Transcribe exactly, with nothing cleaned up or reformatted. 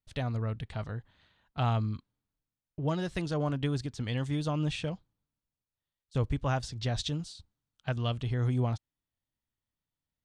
down the road to cover. Um, one of the things I want to do is get some interviews on this show. So if people have suggestions, I'd love to hear who you want to